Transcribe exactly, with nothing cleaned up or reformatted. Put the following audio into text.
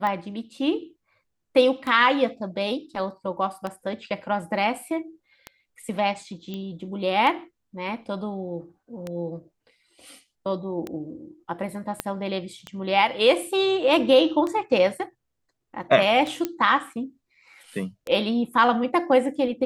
vai admitir. Tem o Kaia também, que é outro que eu gosto bastante, que é crossdresser, que se veste de, de mulher, né? Todo o, todo o, a apresentação dele é vestido de mulher. Esse é gay, com certeza. Até é. chutar, assim. Sim. Ele fala muita coisa que ele tem